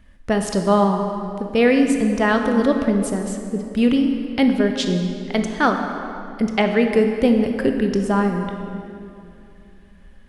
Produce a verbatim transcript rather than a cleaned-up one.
Best of all, the berries endowed the little princess with beauty and virtue and health and every good thing that could be desired.